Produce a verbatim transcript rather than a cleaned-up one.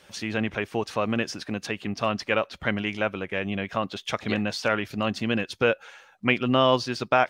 So he's only played forty-five minutes. It's going to take him time to get up to Premier League level again. You know, you can't just chuck him yeah. in necessarily for ninety minutes. But Maitland-Niles is a back